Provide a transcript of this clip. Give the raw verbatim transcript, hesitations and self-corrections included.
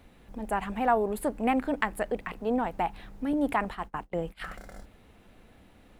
มันจะทำให้เรารู้สึกแน่นขึ้นอาจจะอึดอัดนิดหน่อยแต่ไม่มีการผ่าตัดเลยค่ะ